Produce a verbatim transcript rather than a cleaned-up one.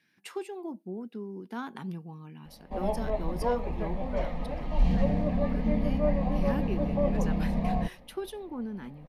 초중고 모두 다 남녀공학을 나왔어요. 여자 여자하고 여고 나온 적이 없어요. 근데 대학이 왜 여자만 그러니까 초중고는 아니었고